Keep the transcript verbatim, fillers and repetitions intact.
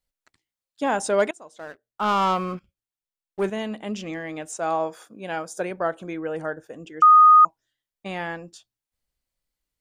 Yeah, so I guess I'll start. Um, within engineering itself, you know, study abroad can be really hard to fit into your and